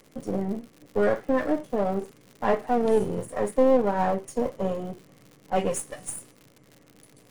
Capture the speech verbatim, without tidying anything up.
Indians were apparently killed by Pylades as they arrived to aid Aegisthus.